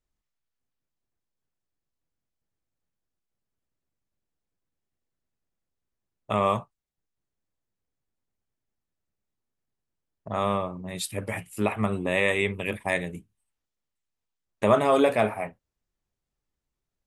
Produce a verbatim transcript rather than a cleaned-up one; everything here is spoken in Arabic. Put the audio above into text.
اه. اه ماشي، تحب حته اللحمه اللي هي ايه من غير حاجه دي. طب انا هقول لك على حاجه.